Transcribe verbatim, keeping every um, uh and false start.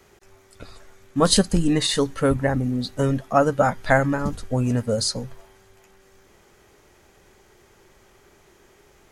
Much of the initial programming was owned either by Paramount or Universal.